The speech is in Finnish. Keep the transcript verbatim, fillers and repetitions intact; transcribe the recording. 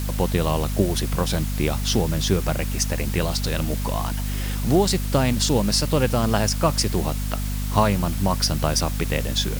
potilaalla kuusi prosenttia Suomen syöpärekisterin tilastojen mukaan. Vuosittain Suomessa todetaan lähes kaksituhatta haiman, maksan tai sappiteiden syöpää.